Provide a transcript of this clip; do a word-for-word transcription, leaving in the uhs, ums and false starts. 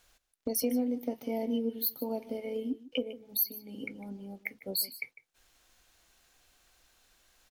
Nazionalitateari buruzko galderei ere muzin egingo nioke pozik.